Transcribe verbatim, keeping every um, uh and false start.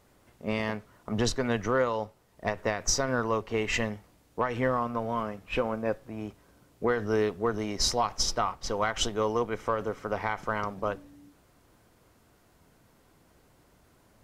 and I'm just going to drill at that center location right here on the line, showing that the where the where the slots stop. So we'll actually go a little bit further for the half round, but